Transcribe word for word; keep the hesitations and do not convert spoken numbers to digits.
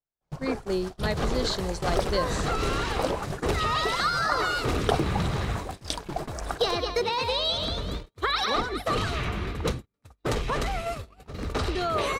Briefly, my position is like this. Get ready! Fight! Go!